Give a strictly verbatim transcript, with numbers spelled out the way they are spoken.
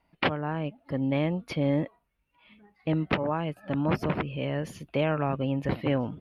Pollack nineteen improvised most of his dialogue in the film.